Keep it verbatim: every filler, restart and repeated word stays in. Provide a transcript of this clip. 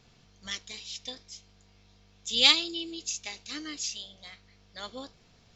また一つ、慈愛に満ちた魂が昇っ